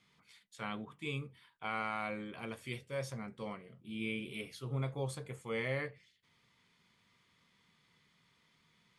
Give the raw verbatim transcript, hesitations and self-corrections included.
San Agustín al- a la fiesta de San Antonio. Y eso es una cosa que fue